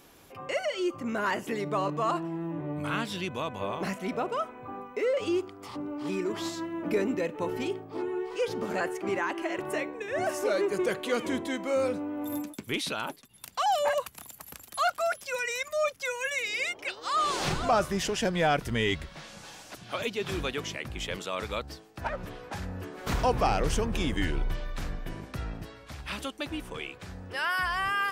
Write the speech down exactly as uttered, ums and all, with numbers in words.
Ő itt Mázli baba. Mázli baba? Mázli baba? Ő itt Lilus, Göndörpofi és Barackvirág hercegnő. Szedjetek ki a tütűből! Viszlát? Ó! Oh, a kutyuli mutyulik! Oh. Mázli sosem járt még. Ha egyedül vagyok, senki sem zargat. A városon kívül. Hát ott meg mi folyik?